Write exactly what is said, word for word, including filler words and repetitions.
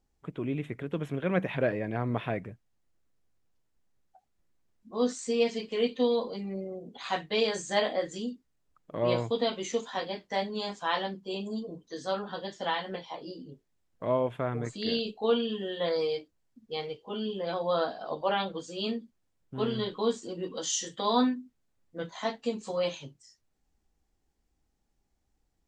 ممكن تقولي لي فكرته بس من غير ما تحرقي، يعني اهم حاجة. بص، هي فكرته ان الحباية الزرقاء دي اه. بياخدها بيشوف حاجات تانية في عالم تاني، وبتظهر له حاجات في العالم الحقيقي. اه فاهمك. وفي كل يعني كل هو عبارة عن جزئين. مم. كل جزء بيبقى الشيطان متحكم في واحد.